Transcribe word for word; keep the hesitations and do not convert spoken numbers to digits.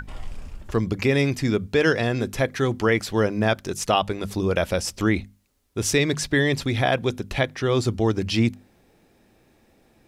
From beginning to the bitter end, the Tektro brakes were inept at stopping the Fluid F S three. The same experience we had with the Tektros aboard the G